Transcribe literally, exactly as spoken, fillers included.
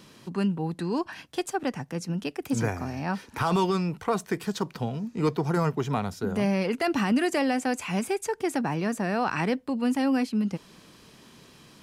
부분 모두 케첩으로 닦아주면 깨끗해질 네. 거예요. 다 먹은 플라스틱 케첩통 이것도 활용할 곳이 많았어요. 네, 일단 반으로 잘라서 잘 세척해서 말려서요. 아랫부분 사용하시면 돼요.